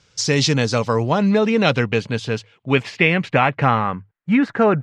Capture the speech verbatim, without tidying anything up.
Cision has over one million other businesses with Stamps dot com. Use code